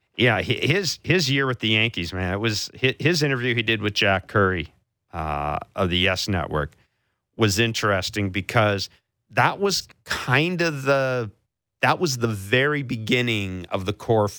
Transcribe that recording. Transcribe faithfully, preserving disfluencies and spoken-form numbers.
Yeah, his his year with the Yankees, man, it was his interview he did with Jack Curry uh, of the Yes Network was interesting because that was kind of the that was the very beginning of the core